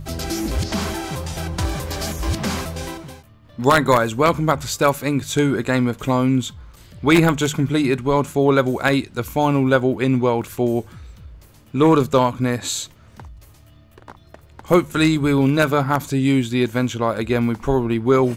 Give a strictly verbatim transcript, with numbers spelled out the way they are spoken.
Right guys, welcome back to Stealth Incorporated two, a game of clones. We have just completed World four level eight, the final level in World four, Lord of Darkness. Hopefully we will never have to use the Adventure Light again. We probably will,